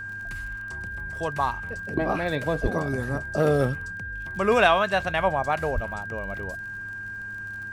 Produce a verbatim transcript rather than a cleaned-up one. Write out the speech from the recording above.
โคตรบ้าไม่ไม่เล็งโคตรสูงเออมันรู้แล้วว่ามันจะสแนปออกมาป่ะโดดออกมาโดดออกมาดู